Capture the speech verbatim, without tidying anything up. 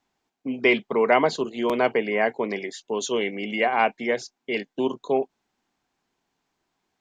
Del programa surgió una pelea con el esposo de Emilia Attias, el turco